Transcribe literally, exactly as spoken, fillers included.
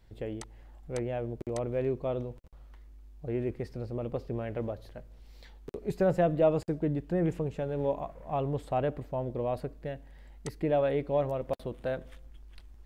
चाहिए। अगर यहाँ पे मैं कोई और वैल्यू कर दूँ और ये देखिए इस तरह से हमारे पास रिमाइंडर बच रहा है। तो इस तरह से आप जावास्क्रिप्ट के जितने भी फंक्शन हैं वो ऑलमोस्ट सारे परफॉर्म करवा सकते हैं। इसके अलावा एक और हमारे पास होता है